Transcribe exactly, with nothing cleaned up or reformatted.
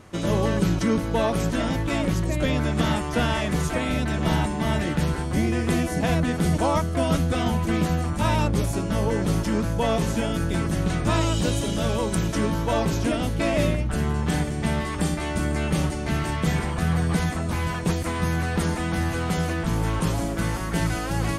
Old jukebox junkie, spending my time, spending my money. Eating is happy for park on country. I'm just an old jukebox junkie. I'm just an old jukebox junkie.